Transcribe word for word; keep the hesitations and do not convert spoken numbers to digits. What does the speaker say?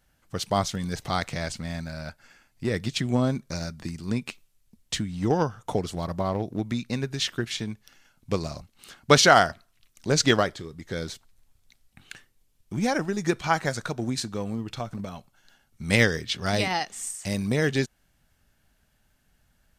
for sponsoring this podcast, man. Uh, yeah, get you one. Uh, the link to your coldest water bottle will be in the description below. But Shire, let's get right to it, because we had a really good podcast a couple weeks ago when we were talking about marriage, right? Yes. And marriages.